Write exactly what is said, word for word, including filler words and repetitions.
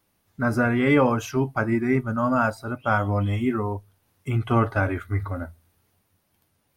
نظریه آشوب پدیده‌ای به نام اثر پروانه‌ای رو اینطور تعریف میکنه: